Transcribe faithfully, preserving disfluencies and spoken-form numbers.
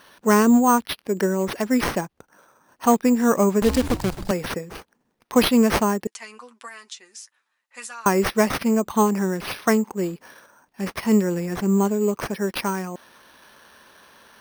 Ram watched the girl's every step, helping her over the difficult places, pushing aside the tangled branches, his eyes resting upon her as frankly, as tenderly as a mother looks at her child.